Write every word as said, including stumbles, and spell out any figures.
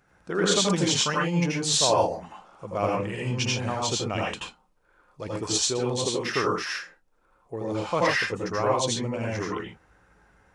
There is something strange and solemn about an ancient house at night, like the stillness of a church, or the hush of a drowsy menagerie.